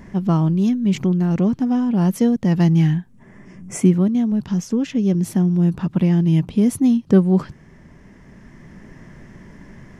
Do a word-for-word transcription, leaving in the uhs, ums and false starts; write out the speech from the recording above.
волне Международного радио Тайваня. Сегодня мы послушаем самые популярные песни двух